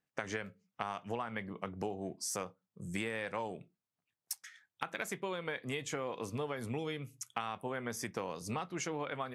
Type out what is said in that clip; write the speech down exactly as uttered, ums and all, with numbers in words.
Takže a volajme k Bohu s vierou. A teraz si povieme niečo z Novej zmluvy a povieme si to z Matúšovho evanjelia.